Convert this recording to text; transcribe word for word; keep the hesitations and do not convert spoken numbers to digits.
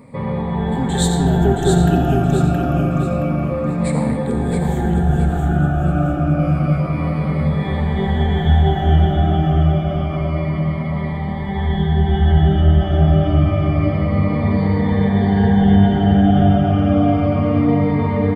I'm just another broken human trying to live freely.